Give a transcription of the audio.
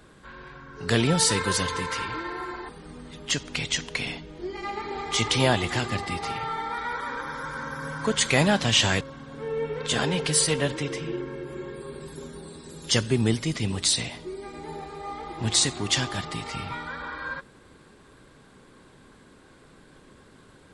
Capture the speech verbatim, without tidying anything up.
गलियों से गुजरती थी, चुपके चुपके चिट्ठियां लिखा करती थी। कुछ कहना था शायद, जाने किससे डरती थी। जब भी मिलती थी मुझसे मुझसे पूछा करती थी,